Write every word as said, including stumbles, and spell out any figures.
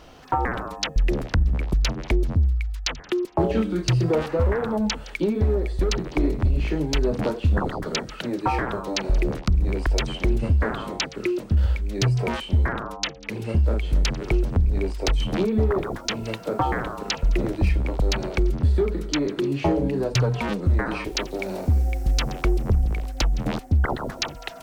Вы чувствуете себя здоровым или все-таки еще недостаточно выздоровевшим? Нет, еще пока недостаточно. Недостаточно выздоровевшим. Недостаточно. Недостаточно выздоровевшим. Недостаточно. Или недостаточно выздоровевшим. Нет, еще пока. Все-таки еще недостаточно. Нет, еще пока.